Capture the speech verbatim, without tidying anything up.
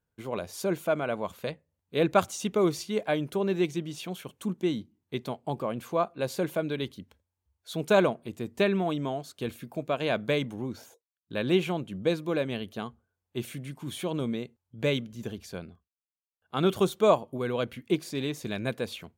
toujours la seule femme à l'avoir fait. Et elle participa aussi à une tournée d'exhibition sur tout le pays, étant encore une fois la seule femme de l'équipe. Son talent était tellement immense qu'elle fut comparée à Babe Ruth, la légende du baseball américain, et fut du coup surnommée Babe Didrikson. Un autre sport où elle aurait pu exceller, c'est la natation.